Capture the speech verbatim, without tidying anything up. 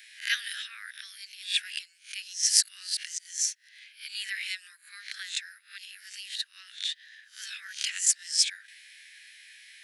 I don't know how our little Indians reckon digging's the squaw's business, and neither him nor Cornplanter, when he relieved to watch, was a hard taskmaster.